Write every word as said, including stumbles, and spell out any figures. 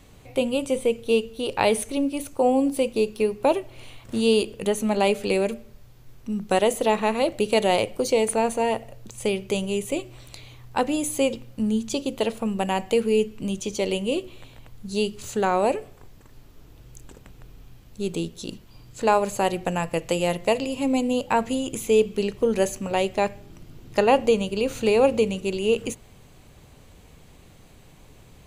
देंगे, जैसे केक की आइसक्रीम की स्कोन से केक के ऊपर ये रसमलाई फ्लेवर बरस रहा है, बिखर रहा है, कुछ ऐसा सा सेट देंगे इसे। अभी इससे नीचे की तरफ हम बनाते हुए नीचे चलेंगे। ये फ्लावर, ये देखिए फ्लावर सारे बनाकर तैयार कर लिए हैं मैंने। अभी इसे बिल्कुल रसमलाई का कलर देने के लिए, फ्लेवर देने के लिए इस